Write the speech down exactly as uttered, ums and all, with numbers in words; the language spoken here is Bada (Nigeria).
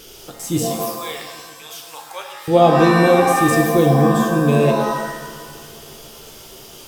Wa bema sisi fue nyosu ne.